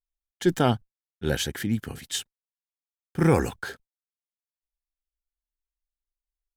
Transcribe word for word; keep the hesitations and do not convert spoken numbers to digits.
Czyta Leszek Filipowicz. Prolog.